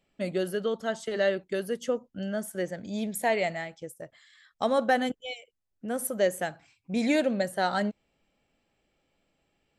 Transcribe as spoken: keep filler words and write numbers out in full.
Gözde de o tarz şeyler yok. Gözde çok nasıl desem iyimser yani herkese. Ama ben hani nasıl desem biliyorum mesela anne